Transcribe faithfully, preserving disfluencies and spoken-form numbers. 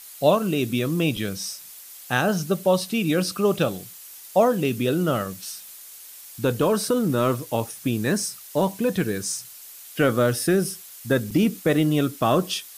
or labium majus, as the posterior scrotal or labial nerves. The dorsal nerve of penis or clitoris traverses the deep perineal pouch